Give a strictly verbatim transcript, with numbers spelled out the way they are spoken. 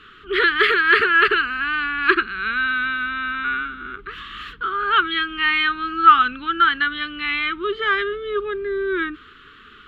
ทำยังไงอะมึงสอนกูหน่อยทำยังไงผู้ชายไม่มีคนอื่น